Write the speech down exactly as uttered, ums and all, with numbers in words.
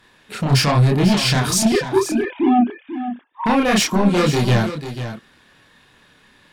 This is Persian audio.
مشاهده شخصی حالش کن یا دگر.